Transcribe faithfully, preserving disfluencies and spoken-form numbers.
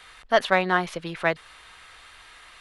That's very nice of you, Fred.